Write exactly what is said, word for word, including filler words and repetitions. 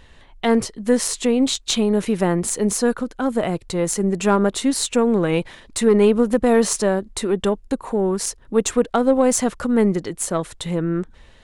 And this strange chain of events encircled other actors in the drama too strongly to enable the barrister to adopt the course which would otherwise have commended itself to him.